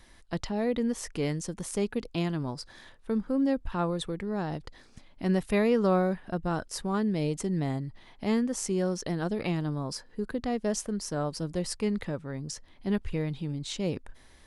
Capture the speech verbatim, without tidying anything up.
attired in the skins of the sacred animals from whom their powers were derived, and the fairy lore about swan maids and men, and the seals and other animals who could divest themselves of their skin coverings and appear in human shape.